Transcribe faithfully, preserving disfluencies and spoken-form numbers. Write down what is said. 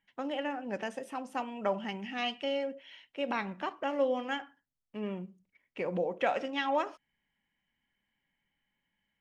Có nghĩa là người ta sẽ song song đồng hành hai cái cái bằng cấp đó luôn á. Ừm, kiểu bổ trợ cho nhau á.